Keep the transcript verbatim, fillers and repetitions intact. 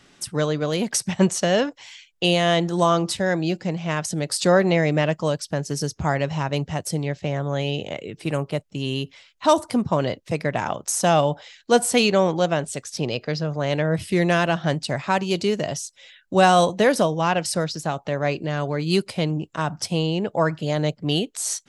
It's really, really expensive. And long-term, you can have some extraordinary medical expenses as part of having pets in your family if you don't get the health component figured out. So let's say you don't live on sixteen acres of land, or if you're not a hunter, how do you do this? Well, there's a lot of sources out there right now where you can obtain organic meats